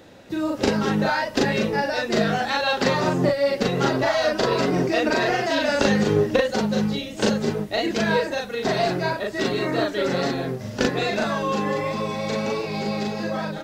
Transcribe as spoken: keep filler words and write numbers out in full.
To my dad train, elevator, elevator, in my bedroom, you can ride an elevator. There's after Jesus, and he is everywhere, and he is everywhere. Hello.